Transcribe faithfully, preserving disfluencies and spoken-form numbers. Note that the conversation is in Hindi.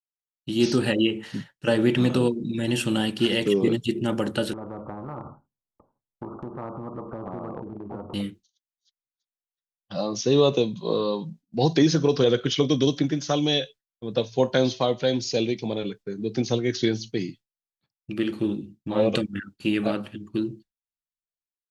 ये तो है ये। प्राइवेट में तो हाँ। मैंने सुना है कि तो एक्सपीरियंस जितना बढ़ता चला जाता है ना, उसके साथ मतलब पैसे हाँ, बढ़ते चले जाते हैं। हाँ सही बात है। अ, बहुत तेजी से ग्रोथ हो जाता है। कुछ लोग तो दो तीन तीन साल में मतलब four times five times salary कमाने लगते हैं, दो तीन साल के एक्सपीरियंस पे ही। बिल्कुल, और मानता हूँ मैं आपकी ये अ, बात बिल्कुल।